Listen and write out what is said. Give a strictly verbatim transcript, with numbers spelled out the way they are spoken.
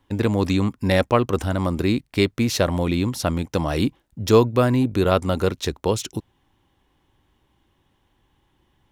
നരേന്ദ്രമോദിയും നേപ്പാൾ പ്രധാനമന്ത്രി K P ശർമോലിയും സംയുക്തമായി ജോഗ്ബാനി ബിറാത്‌നഗർ ചെക്പോസ്റ്റ്